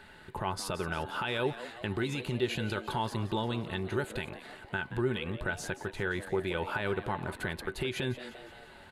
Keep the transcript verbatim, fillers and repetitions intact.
across southern Ohio, and breezy conditions are causing blowing and drifting. Matt Bruning, press secretary for the Ohio Department of Transportation,